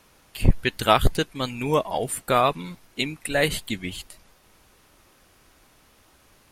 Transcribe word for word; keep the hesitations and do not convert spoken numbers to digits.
Betrachtet man nur Aufgaben im Gleichgewicht.